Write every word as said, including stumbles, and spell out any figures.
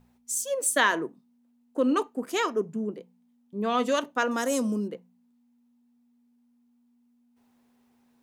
Sine Saloum ko nokku kewɗo duunde ñoojor palmarin munde